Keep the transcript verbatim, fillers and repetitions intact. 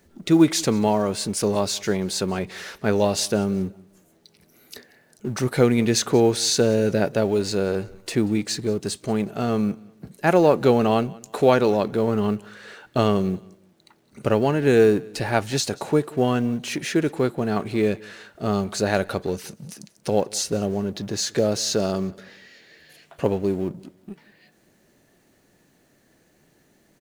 Two weeks tomorrow since the last stream, so my my last um, Draconian Discourse uh, that that was uh, two weeks ago at this point. Um, had a lot going on, quite a lot going on, um, but I wanted to to have just a quick one, sh shoot a quick one out here because um, I had a couple of th thoughts that I wanted to discuss. Um, probably would.